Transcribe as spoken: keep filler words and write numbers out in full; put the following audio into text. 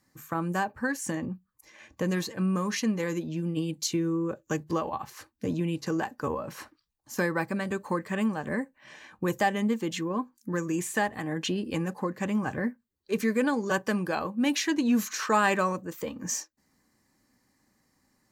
from that person, then there's emotion there that you need to like blow off, that you need to let go of. So I recommend a cord cutting letter with that individual. Release that energy in the cord cutting letter. If you're going to let them go, make sure that you've tried all of the things.